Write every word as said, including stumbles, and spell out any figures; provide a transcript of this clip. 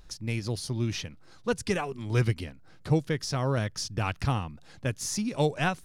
nasal solution. Let's get out and live again. Cofix R X dot com. That's C O F